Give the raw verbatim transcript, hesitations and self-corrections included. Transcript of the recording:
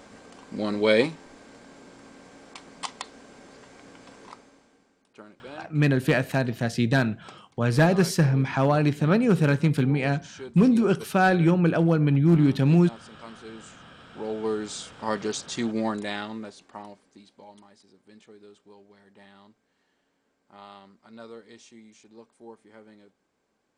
one way. من الفئة الثالثة سيدان، وزاد السهم حوالي ثمانية وثلاثين بالمئة منذ إقفال يوم الأول من يوليو تموز.